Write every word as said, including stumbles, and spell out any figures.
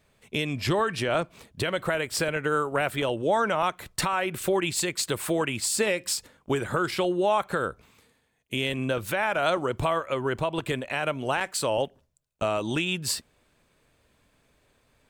In Georgia, Democratic Senator Raphael Warnock tied forty-six to forty-six with Herschel Walker. In Nevada, Rep- Republican Adam Laxalt uh, leads